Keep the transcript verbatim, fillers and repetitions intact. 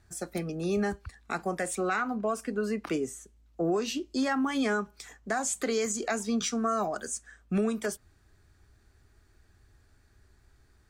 feminina acontece lá no Bosque dos Ipês, hoje e amanhã, das treze às vinte e uma horas. Muitas